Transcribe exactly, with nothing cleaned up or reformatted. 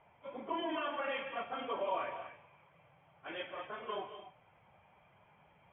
કુટુંબમાં પણ એક પ્રસંગ હોય અને પ્રસંગનો